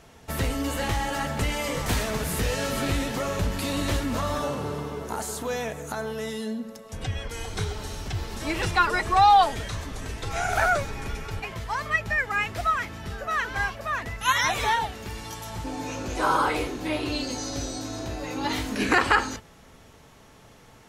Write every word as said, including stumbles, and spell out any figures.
Things that I did, there was every broken home. I swear I lived. You just got rickrolled. It's all the way through, Ryan. Come on. Come on, girl. Come on. Die in vain. Wait, what?